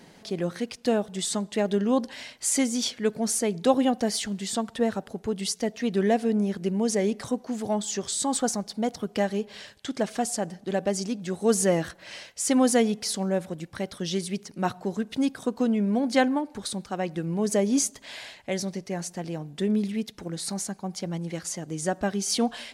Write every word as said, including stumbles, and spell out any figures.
qui est le recteur du sanctuaire de Lourdes, saisit le conseil d'orientation du sanctuaire à propos du statut et de l'avenir des mosaïques recouvrant sur cent soixante mètres carrés toute la façade de la basilique du Rosaire. Ces mosaïques sont l'œuvre du prêtre jésuite Marco Rupnik, reconnu mondialement pour son travail de mosaïste. Elles ont été installées en deux mille huit pour le cent cinquantième anniversaire des apparitions,